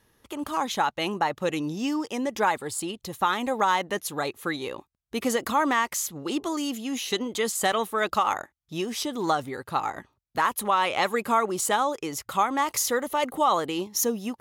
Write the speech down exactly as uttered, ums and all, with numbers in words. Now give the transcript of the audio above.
in car shopping by putting you in the driver's seat to find a ride that's right for you. Because at CarMax, we believe you shouldn't just settle for a car. You should love your car. That's why every car we sell is CarMax certified quality, so you